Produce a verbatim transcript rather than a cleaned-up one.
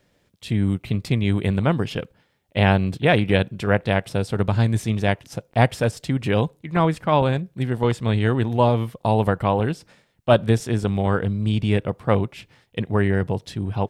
to continue in the membership. And yeah, you get direct access, sort of behind the scenes access to Jill. You can always call in, leave your voicemail here. We love all of our callers, but this is a more immediate approach in, where you're able to help